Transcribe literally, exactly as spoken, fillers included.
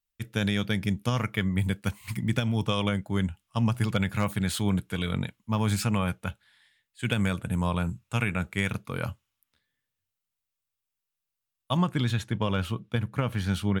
itseäni jotenkin tarkemmin, että mitä muuta olen kuin ammatiltani graafinen suunnittelija, niin mä voisin sanoa, että sydämeltäni mä olen tarinan kertoja. Ammatillisesti mä olen tehnyt graafisen